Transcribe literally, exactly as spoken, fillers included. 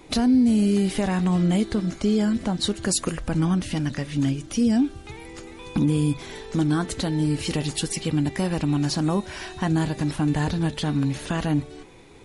trano ny fiarahanao aminay eto amin'ity a tantsotrika sikolompanao ny fianakaviana ity a ny manantitra ny firaritsoantsika manakavy ary manasanao hanaraka ny fandarana hatramin'ny farany.